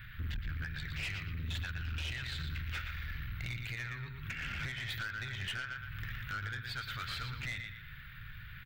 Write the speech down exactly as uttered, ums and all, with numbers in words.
Mas aqui é o Ministério da Justiça e quero registrar desde já a grande satisfação que